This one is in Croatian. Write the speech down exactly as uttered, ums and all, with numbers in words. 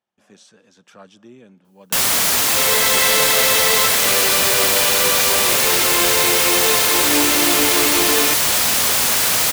Is, is a tragedy, and what